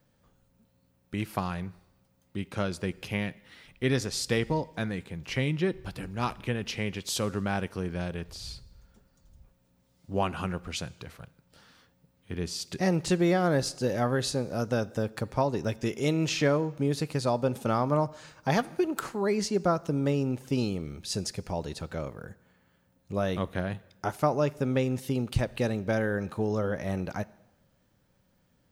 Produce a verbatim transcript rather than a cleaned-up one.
be fine, because they can't, it is a staple and they can change it, but they're not going to change it so dramatically that it's one hundred percent different. It is. St- and to be honest, ever since uh, the, the Capaldi, like the in-show music has all been phenomenal. I haven't been crazy about the main theme since Capaldi took over. Like, okay. I felt like the main theme kept getting better and cooler, and I